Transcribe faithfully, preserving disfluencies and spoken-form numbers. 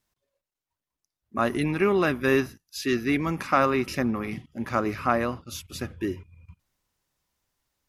Mae unrhyw lefydd sydd ddim yn cael eu llenwi yn cael eu hail-hysbysebu.